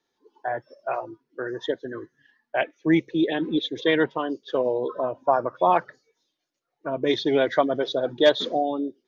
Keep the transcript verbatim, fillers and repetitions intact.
at um, or this afternoon at three p m Eastern Standard Time till uh, five o'clock. Uh, basically, I try my best to have guests on